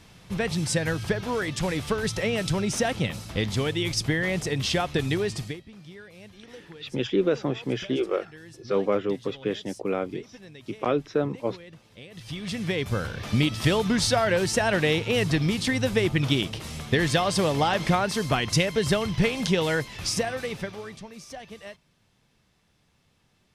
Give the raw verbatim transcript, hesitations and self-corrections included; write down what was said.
Convention Center, February twenty-first and twenty-second. Enjoy the experience and shop the newest vaping gear and e-liquids. Śmieszliwe są śmieszliwe, zauważył pośpiesznie kulawiec i palcem os... and Fusion Vapor. Meet Phil Busardo Saturday and Dimitri the Vaping Geek. There's also a live concert by Tampa's own Painkiller Saturday, February twenty-second at